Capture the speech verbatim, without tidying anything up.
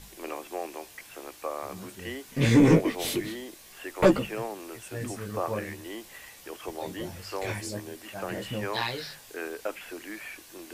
Malheureusement, donc, ça n'a pas abouti. Aujourd'hui, ces conditions ne se trouvent pas réunies, et autrement dit, sans une disparition euh, absolue